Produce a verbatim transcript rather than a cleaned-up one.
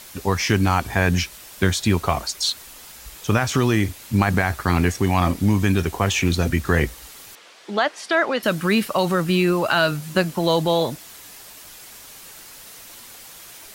or should not hedge their steel costs. So that's really my background. If we want to move into the questions, that'd be great. Let's start with a brief overview of the global